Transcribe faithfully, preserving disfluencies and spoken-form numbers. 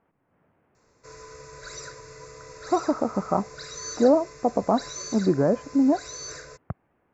Ха-ха-ха-ха-ха. Тело, па-па-па, убегаешь от меня?